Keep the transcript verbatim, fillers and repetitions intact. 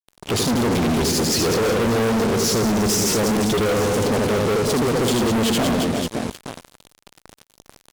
To są drogie inwestycje, ale one są inwestycjami, które tak naprawdę są dla każdego mieszkania.